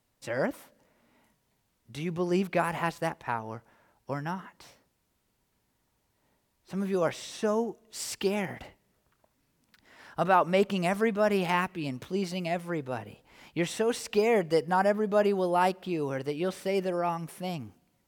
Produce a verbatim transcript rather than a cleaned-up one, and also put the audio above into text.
earth? Do you believe God has that power or not? Some of you are so scared about making everybody happy and pleasing everybody. You're so scared that not everybody will like you or that you'll say the wrong thing.